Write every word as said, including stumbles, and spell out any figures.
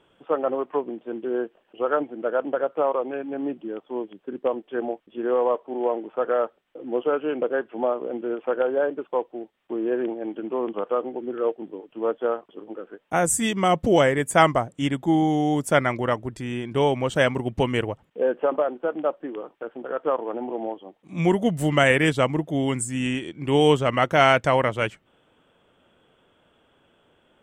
kusangana weprovince nde zvakanzi ndakati ndakataura nemedia so zvitiri pamutemo zvireva vakuru vangu, saka mhosva yacho ndakaibvuma ende saka yaendeswa kuhearing ende ndonzva takungomirira kunzwa kuti vachazvironga sei. Asi mapuhwa here tsamba iri kutsanangura kuti ndo mhosva yamuri kupomerwa? E, tsamba handisati ndapiwa asi ndakataurwa nemuromo zvangu. Muri kubvuma here zvamuri kunzi ndo zvamakataura zvacho?